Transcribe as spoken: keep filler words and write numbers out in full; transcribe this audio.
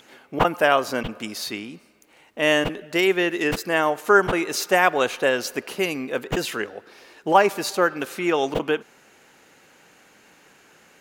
one thousand B C, and David is now firmly established as the king of Israel. Life is starting to feel a little bit